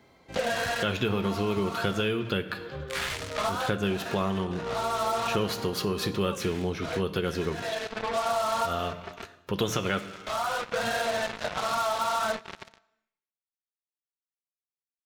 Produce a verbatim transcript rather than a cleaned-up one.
každého rozhovoru odchádzajú, tak odchádzajú s plánom, čo s tou svojou situáciou môžu tu a teraz urobiť. A potom sa vrát...